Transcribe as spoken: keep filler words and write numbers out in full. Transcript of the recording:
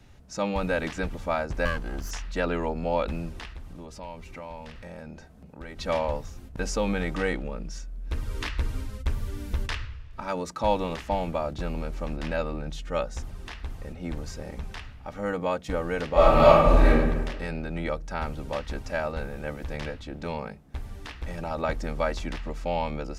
Someone that exemplifies that is Jelly Roll Morton, Louis Armstrong, and Ray Charles. There's so many great ones. I was called on the phone by a gentleman from the Netherlands Trust, and he was saying, I've heard about you, I read about you in the New York Times about your talent and everything that you're doing. And I'd like to invite you to perform as a